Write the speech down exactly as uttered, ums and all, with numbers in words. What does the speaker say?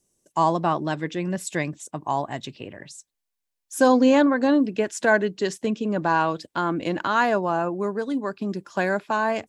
all about leveraging the strengths of all educators. So, Leanne, we're going to get started just thinking about, um, in Iowa, we're really working to clarify